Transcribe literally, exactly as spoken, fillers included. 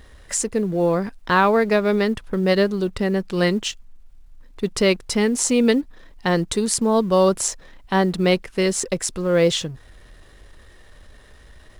Mexican War, our government permitted Lieutenant Lynch to take ten seamen and two small boats and make this exploration.